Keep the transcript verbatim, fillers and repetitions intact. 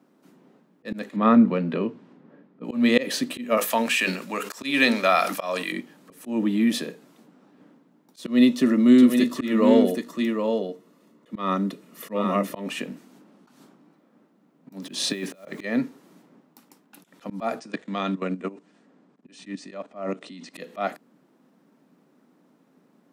in the command window, but when we execute our function, we're clearing that value before we use it. So we need to remove, so we the, need clear to remove all the clear all command from command. our function. We'll just save that again. Come back to the command window. Just use the up arrow key to get back.